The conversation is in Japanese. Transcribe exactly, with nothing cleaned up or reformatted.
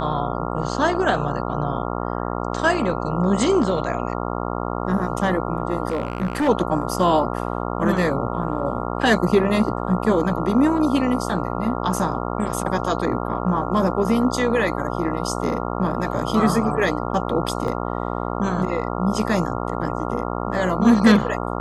ごさいぐらいまでかな。体力無尽蔵だよね。うん、体力無尽蔵。今日とかもさ、あれだよ、うん、あの、早く昼寝、今日なんか微妙に昼寝したんだよね。朝、朝方というか、まあ、まだ午前中ぐらいから昼寝して、まあ、なんか昼過ぎぐらいにパッと起きて、うん、で、短いなっていう感じで。だからもう一回ぐらい